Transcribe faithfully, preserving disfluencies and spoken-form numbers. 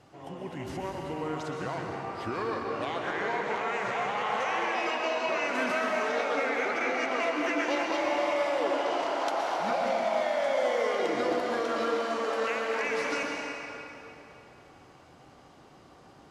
Komt hij van op de laatste ja. Sure.